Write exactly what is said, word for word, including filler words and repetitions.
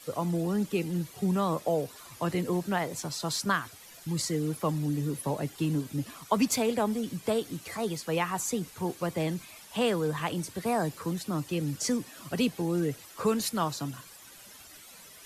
og moden gennem hundrede år, og den åbner altså så snart museet får mulighed for at genåbne. Og vi talte om det i dag i Kreds, hvor jeg har set på, hvordan havet har inspireret kunstnere gennem tid, og det er både kunstnere, som